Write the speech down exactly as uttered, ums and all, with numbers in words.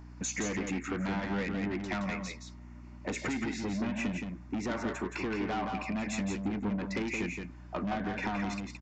a strategy for non-Great Erie counties. As previously mentioned, these efforts were carried out in connection with the implementation of Niagara County's